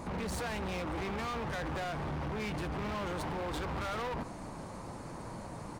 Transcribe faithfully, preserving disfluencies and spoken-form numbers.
Списание времен, когда выйдет множество лжепророков.